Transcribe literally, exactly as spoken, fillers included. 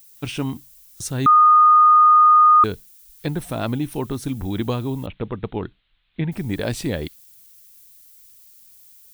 വർഷം സൈ എന്റെ ഫാമിലി ഫോട്ടോസിൽ ഭൂരിഭാഗവും നഷ്ടപ്പെട്ടപ്പോൾ എനിക്ക് നിരാശയായി.